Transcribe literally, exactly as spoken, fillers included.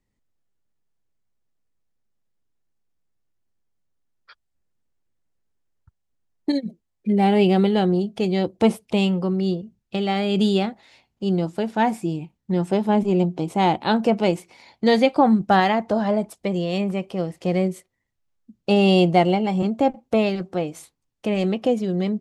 Mm, Claro, dígamelo a mí, que yo pues tengo mi heladería y no fue fácil, no fue fácil empezar, aunque pues no se compara toda la experiencia que vos querés eh, darle a la gente, pero pues créeme que si uno